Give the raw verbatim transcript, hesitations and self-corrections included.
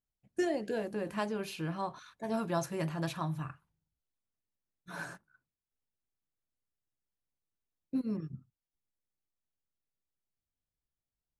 对对对，他就是，然后大家会比较推荐他的唱法。嗯，